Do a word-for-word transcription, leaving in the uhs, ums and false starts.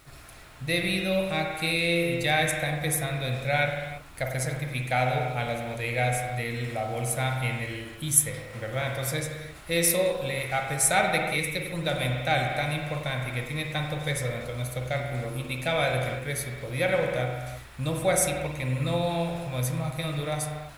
debido a que ya está empezando a entrar café certificado a las bodegas de la bolsa en el I C E, ¿verdad? Entonces, eso, le, a pesar de que este fundamental tan importante y que tiene tanto peso dentro de nuestro cálculo indicaba de que el precio podía rebotar, no fue así porque no, como decimos aquí en Honduras,